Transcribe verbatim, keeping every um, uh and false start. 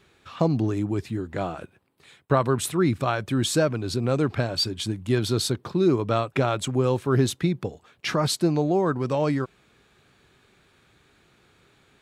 humbly with your God. Proverbs three, five through seven is another passage that gives us a clue about God's will for his people. Trust in the Lord with all your